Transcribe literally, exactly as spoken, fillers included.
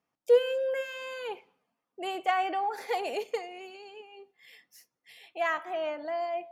จริงดิดีใจด้วย อยากเห็นเลย